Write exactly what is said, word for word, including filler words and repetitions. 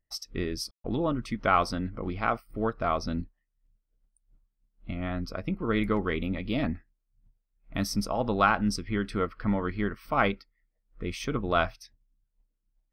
is a little under two thousand, but we have four thousand. And I think we're ready to go raiding again. And since all the Latins appear to have come over here to fight, they should have left